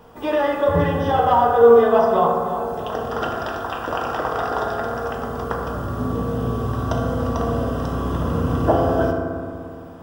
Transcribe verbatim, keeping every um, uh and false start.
गिरही तो फिर इंशाअल्लाह करोगे मसला।